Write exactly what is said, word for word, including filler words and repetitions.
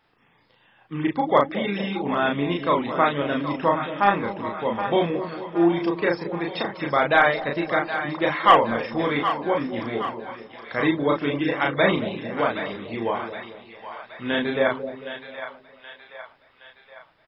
Mlipuko wa pili unaaminika ulifanywa na mjitoa mhanga kulikuwa mabomu ulitokea sekunde chache baadaye katika mgahawa mashuhuri wa mji huo. Karibu watu wengine arobaini walijeruhiwa. Mnaendelea